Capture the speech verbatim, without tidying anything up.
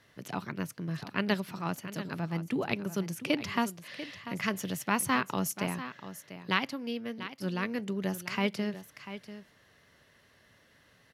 wird es auch anders gemacht. Andere Voraussetzungen. Aber wenn du ein gesundes Kind hast, dann kannst du das Wasser aus der Leitung nehmen, solange du das kalte